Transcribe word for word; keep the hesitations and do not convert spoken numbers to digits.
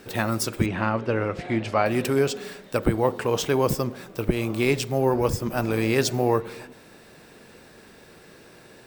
Tenants that we have that are of huge value to us, that we work closely with them, that we engage more with them and liaise more.